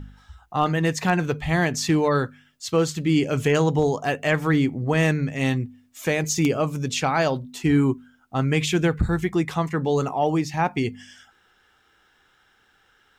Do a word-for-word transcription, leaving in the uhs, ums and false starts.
Um, and it's kind of the parents who are supposed to be available at every whim and fancy of the child to um, make sure they're perfectly comfortable and always happy.